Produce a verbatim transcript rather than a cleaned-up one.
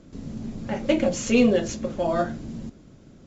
I think I've seen this before.